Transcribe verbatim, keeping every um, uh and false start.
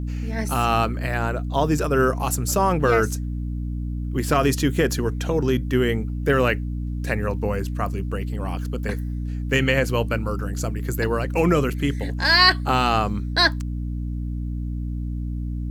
Yes. Um, and all these other awesome songbirds. Yes. We saw these two kids who were totally doing, they were like ten-year-old boys probably breaking rocks, but they they may as well have been murdering somebody because they were like, oh no, there's people. um,